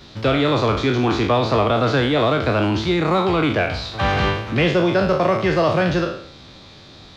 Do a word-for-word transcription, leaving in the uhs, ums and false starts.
Victòria a les eleccions municipals celebrades ahir alhora que denuncia irregularitats. Més de vuitanta parròquies de la franja de...